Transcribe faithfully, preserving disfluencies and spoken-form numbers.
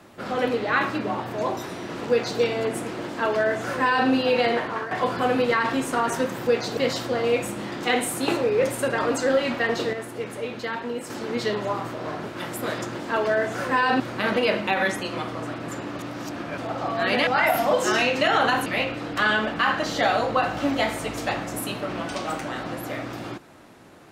Okonomiyaki waffle, which is our crab meat and our okonomiyaki sauce with which fish flakes and seaweed, so that one's really adventurous. It's a Japanese fusion waffle. Excellent. Our crab... I don't think I've ever seen waffles like this one. Oh, I know. Wild. I know, that's great. Um, at the show, what can guests expect to see from Waffle Gone Wild this year?